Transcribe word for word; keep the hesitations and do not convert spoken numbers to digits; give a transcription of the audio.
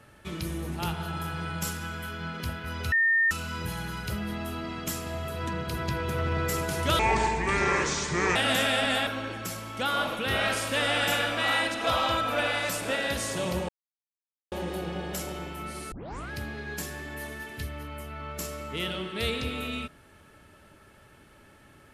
God bless them and God rest their souls. It'll make